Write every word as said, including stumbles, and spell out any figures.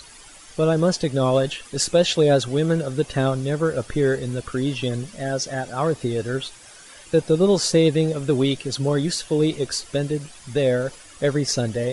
But I must acknowledge, especially as women of the town never appear in the Parisian as at our theaters, that the little saving of the week is more usefully expended there every Sunday